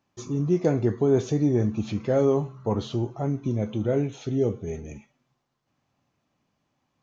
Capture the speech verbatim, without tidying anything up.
indican que puede ser identificado por su antinatural frío pene.